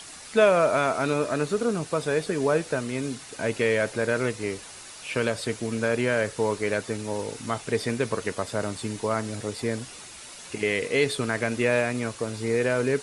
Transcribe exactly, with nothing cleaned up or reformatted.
Claro, a, a no- a nosotros nos pasa eso, igual también hay que aclararle que yo la secundaria es como que la tengo más presente porque pasaron cinco años recién, que es una cantidad de años considerable,